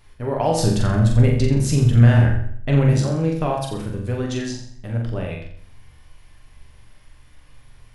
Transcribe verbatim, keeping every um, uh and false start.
There were also times when it didn't seem to matter, and when his only thoughts were for the villages and the plague.